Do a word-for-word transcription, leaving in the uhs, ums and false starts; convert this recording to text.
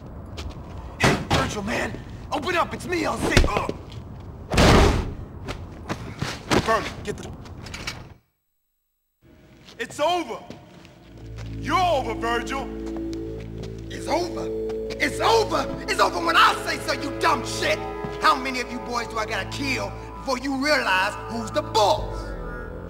Hey, Virgil, man! Open up, it's me, I'll say. Oh. Vermin, get the... It's over! You're over, Virgil! It's over! It's over! It's over when I say so, you dumb shit! How many of you boys do I gotta kill before you realize who's the boss?